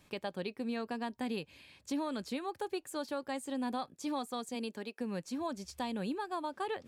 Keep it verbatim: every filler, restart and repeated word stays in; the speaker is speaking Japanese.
けた取り組みを伺ったり、地方の注目トピックスを紹介するなど、地方創生に取り組む地方自治体の今がわかる